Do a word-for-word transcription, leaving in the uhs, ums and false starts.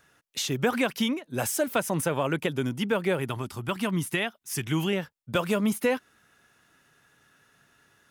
Chez Burger King, la seule façon de savoir lequel de nos dix burgers est dans votre burger mystère, c'est de l'ouvrir. Burger mystère ?